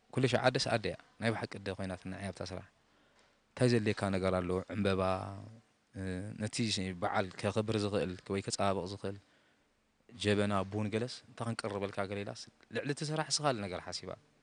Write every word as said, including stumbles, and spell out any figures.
كل شيء عادس عادي نايب حق قد خويناتنا عيب تسرع تايزلي كان قال له عمبابا نتيجه بعل كخبر زغل كوي كصابق زغل جبنا بون جلس تنقرب لك قليلاس لعل تسرح سخال نغير حسيبا